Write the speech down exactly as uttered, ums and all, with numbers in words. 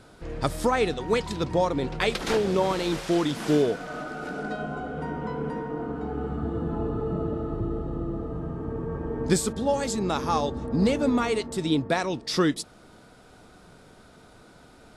A freighter that went to the bottom in April nineteen forty-four. The supplies in the hull never made it to the embattled troops.